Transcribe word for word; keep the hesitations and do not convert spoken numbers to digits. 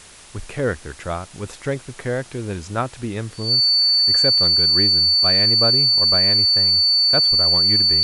with character, Trot, with strength of character that is not to be influenced, except on good reason, by anybody or by anything. That's what I want you to be.